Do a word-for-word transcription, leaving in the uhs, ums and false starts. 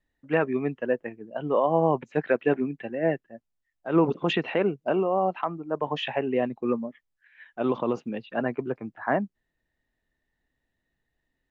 قبلها بيومين ثلاثة كده. قال له اه بتذاكر قبلها بيومين ثلاثة. قال له بتخش تحل؟ قال له اه الحمد لله بخش احل يعني كل مرة. قال له خلاص ماشي، انا هجيب لك امتحان.